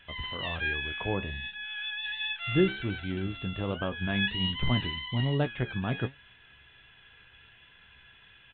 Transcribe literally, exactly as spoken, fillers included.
for audio recording. This was used until about nineteen twenty, when electric microphones